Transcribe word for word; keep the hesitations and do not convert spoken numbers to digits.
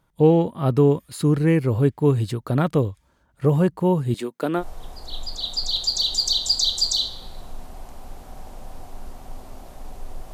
ᱚ ᱟᱫᱚ ᱥᱩᱨ ᱨᱮ ᱨᱚᱦᱚᱭ ᱠᱚ ᱦᱤᱡᱩᱜ ᱠᱟᱱᱟ ᱛᱚ ᱨᱚᱦᱚᱭ ᱠᱚ ᱦᱤᱡᱩᱜ ᱠᱟᱱᱟ